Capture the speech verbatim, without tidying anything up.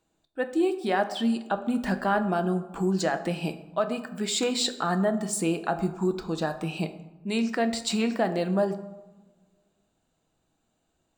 प्रत्येक यात्री अपनी थकान मानो भूल जाते हैं और एक विशेष आनंद से अभिभूत हो जाते हैं। नीलकंठ झील का निर्मल